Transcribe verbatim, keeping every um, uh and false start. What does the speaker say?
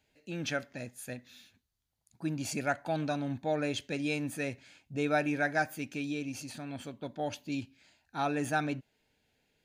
incertezze. Quindi si raccontano un po' le esperienze dei vari ragazzi che ieri si sono sottoposti all'esame